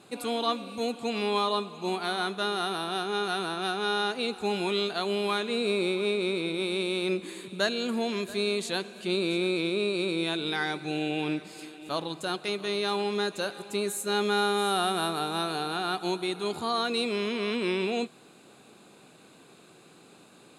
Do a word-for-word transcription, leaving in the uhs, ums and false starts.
ربكم ورب آبائكم الأولين بل هم في شك يلعبون فارتقب يوم تأتي السماء بدخان مبين